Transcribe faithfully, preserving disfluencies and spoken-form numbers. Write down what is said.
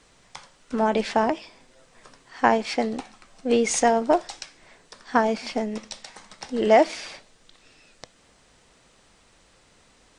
modify hyphen vserver hyphen left